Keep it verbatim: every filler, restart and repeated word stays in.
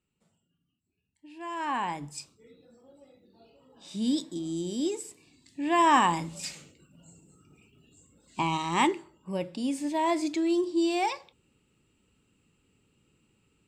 Raj. He is Raj. And what is Raj doing here?